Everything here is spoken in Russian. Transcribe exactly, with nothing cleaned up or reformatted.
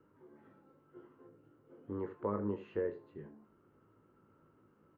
не в парне счастье.